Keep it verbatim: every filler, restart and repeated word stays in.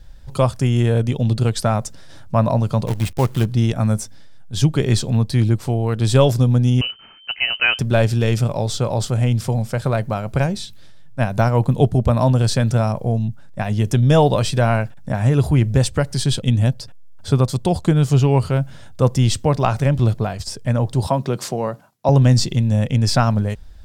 kracht die, die onder druk staat. Maar aan de andere kant ook die sportclub die aan het zoeken is om natuurlijk voor dezelfde manier te blijven leveren als, als voorheen voor een vergelijkbare prijs. Nou ja, daar ook een oproep aan andere centra om ja, je te melden als je daar ja, hele goede best practices in hebt. Zodat we toch kunnen verzorgen dat die sport laagdrempelig blijft. En ook toegankelijk voor alle mensen in, uh, in de samenleving.